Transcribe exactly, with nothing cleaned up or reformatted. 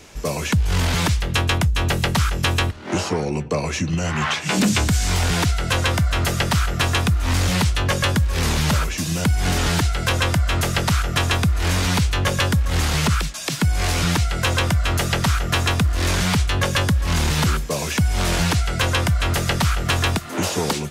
about you. It's all about humanity. About humanity. About you. It's all about